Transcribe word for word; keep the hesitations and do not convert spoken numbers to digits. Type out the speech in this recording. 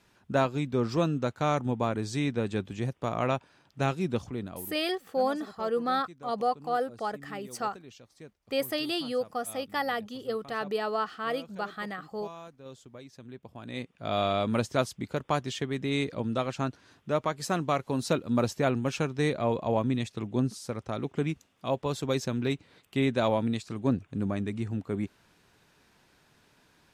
د هغوی د ژوند د کار مبارزې د جدوجهد په اړه د هغوی د خولې نه اورو. सेल फोनहरूमा अब कल पर्खाइ छ, त्यसैले यो कसैका लागि एउटा व्यावहारिक बहाना हो. د صوبایي اسمبلی پخوانی مرستیال سپیکر پاتې شوی دی او همدغه شان د پاکستان بار کونسل مرستیال مشر دی او عوامي نېشنل ګوند سره تعلق لري او په صوبایي اسمبلی کې د عوامي نېشنل ګوند نمائندګي هم کوي.